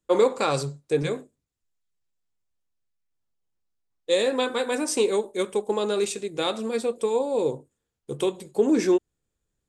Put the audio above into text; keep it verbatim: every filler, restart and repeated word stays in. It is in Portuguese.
É o meu caso, entendeu? É, mas, mas, mas assim, eu, eu tô como analista de dados, mas eu tô, eu tô de- como júnior.